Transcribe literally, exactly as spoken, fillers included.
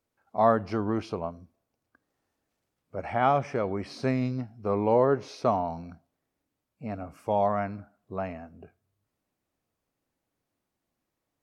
our Jerusalem. But how shall we sing the Lord's song in a foreign land?